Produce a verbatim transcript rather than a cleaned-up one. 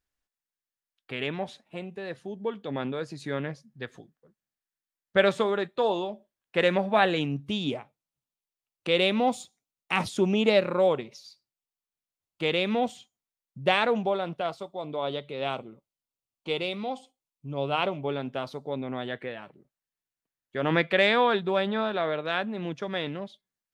Queremos gente de fútbol tomando decisiones de fútbol. Pero sobre todo, queremos valentía. Queremos asumir errores. Queremos dar un volantazo cuando haya que darlo. Queremos no dar un volantazo cuando no haya que darlo. Yo no me creo el dueño de la verdad, ni mucho menos,